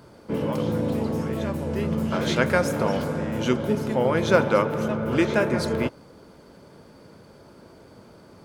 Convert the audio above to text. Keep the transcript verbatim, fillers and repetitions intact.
À chaque instant, je comprends et j'adopte l'état d'esprit